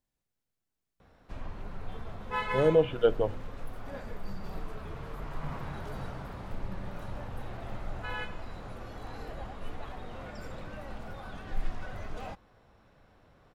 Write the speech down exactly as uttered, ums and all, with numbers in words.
Ouais, non, je suis d'accord.